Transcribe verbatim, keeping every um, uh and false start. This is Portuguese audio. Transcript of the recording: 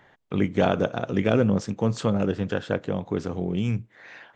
ligada, a- ligada não, assim, condicionada a gente achar que é uma coisa ruim,